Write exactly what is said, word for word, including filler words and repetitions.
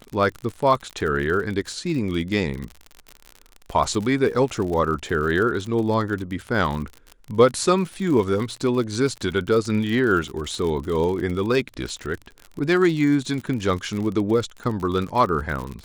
like the Fox Terrier, and exceedingly game. Possibly the Elterwater Terrier is no longer to be found, but some few of them still existed a dozen years or so ago in the Lake District, where they were used in conjunction with the West Cumberland Otter Hounds.